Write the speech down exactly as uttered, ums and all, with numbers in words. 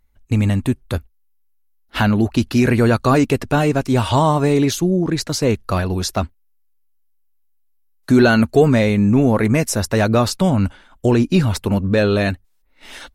niminen tyttö. Hän luki kirjoja kaiket päivät ja haaveili suurista seikkailuista. Kylän komein nuori metsästäjä Gaston oli ihastunut Belleen.